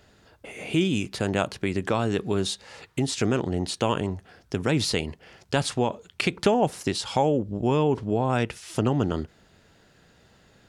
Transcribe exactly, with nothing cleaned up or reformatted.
He turned out to be the guy that was instrumental in starting the rave scene. That's what kicked off this whole worldwide phenomenon.